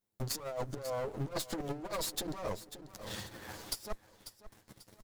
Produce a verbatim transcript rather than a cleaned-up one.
uh, the western U S today.